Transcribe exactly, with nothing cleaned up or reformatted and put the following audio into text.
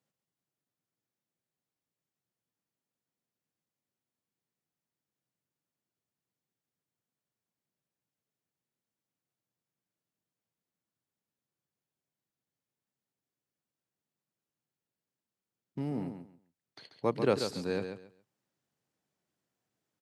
Hmm. Olabilir aslında ya.